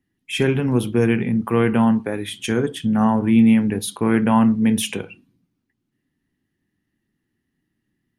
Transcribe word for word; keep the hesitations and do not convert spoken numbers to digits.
Sheldon was buried in Croydon Parish Church, now renamed as Croydon Minster.